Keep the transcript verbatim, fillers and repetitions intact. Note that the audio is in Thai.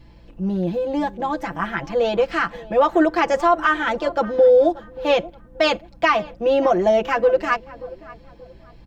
มีให้เลือกนอกจากอาหารทะเลด้วยค่ะไม่ว่าคุณลูกค้าจะชอบอาหารเกี่ยวกับหมูเห็ดเป็ดไก่มีหมดเลยค่ะคุณลูกค้า